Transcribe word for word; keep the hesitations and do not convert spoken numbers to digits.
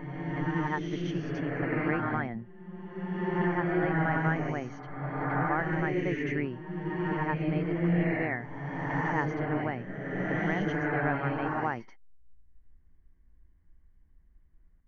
hath the cheek teeth of a great lion. He hath laid my vine waste, and barked my fig tree, he hath made it clean bare, and cast it away, the branches thereof are made white.